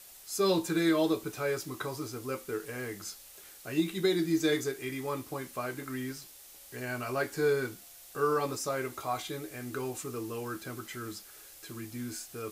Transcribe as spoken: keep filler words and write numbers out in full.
So today all the Pitayas mucosas have left their eggs. I incubated these eggs at eighty-one point five degrees, and I like to err on the side of caution and go for the lower temperatures to reduce the